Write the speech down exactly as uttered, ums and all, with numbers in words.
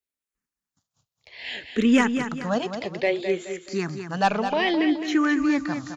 Приятно поговорить, когда есть с кем, но нормальным человеком.